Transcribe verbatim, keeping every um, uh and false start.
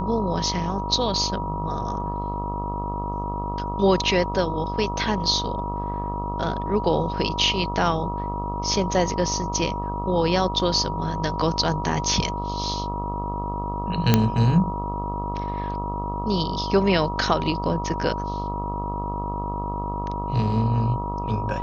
问我想要做什么，我觉得我会探索。呃，如果我回去到现在这个世界，我要做什么能够赚大钱？嗯哼，你有没有考虑过这个？嗯，明白。